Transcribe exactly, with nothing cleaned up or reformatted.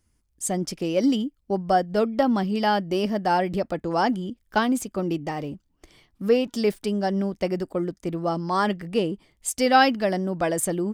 ಸಂಚಿಕೆಯಲ್ಲಿ ಒಬ್ಬ ದೊಡ್ಡ ಮಹಿಳಾ ದೇಹದಾರ್ಢ್ಯಪಟುವಾಗಿ ಕಾಣಿಸಿಕೊಂಡಿದ್ದಾರೆ, ವೇಟ್‌ಲಿಫ್ಟಿಂಗ್ ಅನ್ನು ತೆಗೆದುಕೊಳ್ಳುತ್ತಿರುವ ಮಾರ್ಗ್‌ಗೆ ಸ್ಟೀರಾಯ್ಡ್‌ಗಳನ್ನು ಬಳಸಲು